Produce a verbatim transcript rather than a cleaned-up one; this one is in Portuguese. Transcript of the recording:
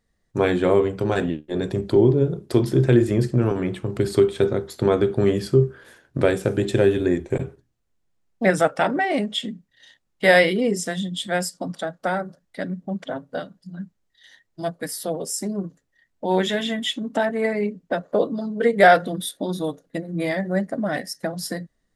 mais jovem tomaria, né? Tem toda, todos os detalhezinhos que normalmente uma pessoa que já está acostumada com isso vai saber tirar de letra. Exatamente. E aí, se a gente tivesse contratado, quero contratado, né? Uma pessoa assim, hoje a gente não estaria aí, tá todo mundo brigado uns com os outros, porque ninguém aguenta mais, que é um